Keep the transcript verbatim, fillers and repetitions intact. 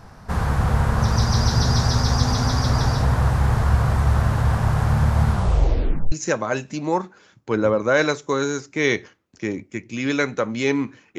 A Baltimore, pues la verdad de las cosas es que, que, que Cleveland también